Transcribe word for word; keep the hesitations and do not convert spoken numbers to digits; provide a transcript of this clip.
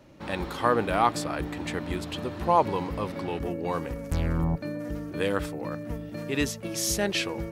And carbon dioxide contributes to the problem of global warming. Therefore, it is essential